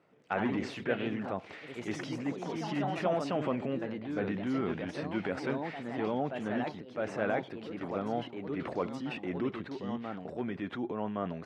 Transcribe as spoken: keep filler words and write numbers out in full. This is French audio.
avec des super résultats. Et ce qui les, ce qui les différencie en fin de compte bah, des deux, de ces deux personnes, c'est vraiment qu'une année qui passait à l'acte, qui était vraiment des proactifs, et d'autres qui remettaient tout au lendemain. Donc